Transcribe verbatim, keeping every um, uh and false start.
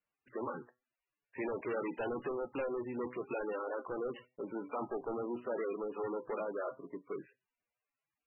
semana, sino que ahorita no tengo planes y lo que planeaba era con eso, entonces tampoco me gustaría irme solo por allá, porque pues